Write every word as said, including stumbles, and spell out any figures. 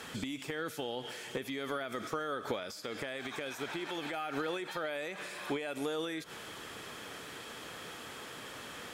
Be careful if you ever have a prayer request, okay? Because the people of God really pray. We had Lily.